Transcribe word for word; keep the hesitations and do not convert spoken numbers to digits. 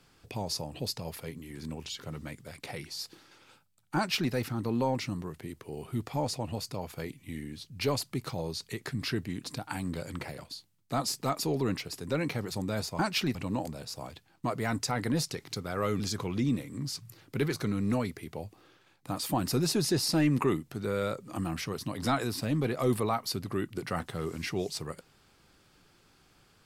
pass on hostile fake news in order to kind of make their case. Actually, they found a large number of people who pass on hostile fake news just because it contributes to anger and chaos. That's that's all they're interested in. They don't care if it's on their side. Actually, or not on their side. It might be antagonistic to their own political leanings, but if it's going to annoy people, that's fine. So this was this same group. The, I mean, I'm sure it's not exactly the same, but it overlaps with the group that Draco and Schwarzer are.